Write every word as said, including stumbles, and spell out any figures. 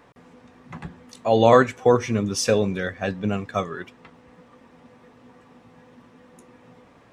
A large portion of the cylinder has been uncovered.